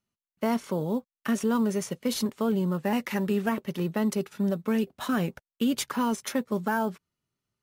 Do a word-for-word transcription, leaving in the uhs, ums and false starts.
Therefore, as long as a sufficient volume of air can be rapidly vented from the brake pipe, each car's triple valve